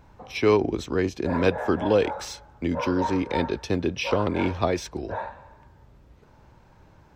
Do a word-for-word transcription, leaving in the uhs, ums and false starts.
Cho was raised in Medford Lakes, New Jersey and attended Shawnee High School.